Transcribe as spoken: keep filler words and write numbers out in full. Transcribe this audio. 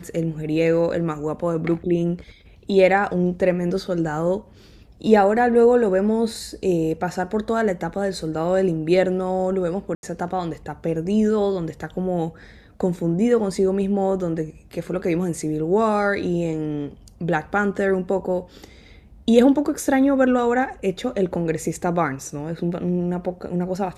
el mujeriego, el más guapo de Brooklyn, y era un tremendo soldado. Y ahora luego lo vemos eh, pasar por toda la etapa del soldado del invierno, lo vemos por esa etapa donde está perdido, donde está como confundido consigo mismo, donde, que fue lo que vimos en Civil War y en Black Panther un poco. Y es un poco extraño verlo ahora hecho el congresista Barnes, ¿no? Es un, una, poca, una cosa